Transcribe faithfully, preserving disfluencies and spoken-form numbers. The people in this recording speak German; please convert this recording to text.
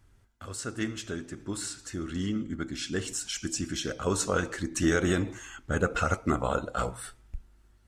Außerdem stellte Buss Theorien über geschlechtsspezifische Auswahlkriterien bei der Partnerwahl auf.